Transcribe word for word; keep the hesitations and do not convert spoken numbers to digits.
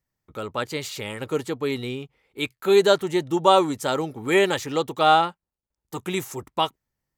प्रकल्पाचें शेण करचे पयलीं एक्कयदां तुजे दुबाव विचारूंक वेळ नाशिल्लो तुका? तकली फुटपाक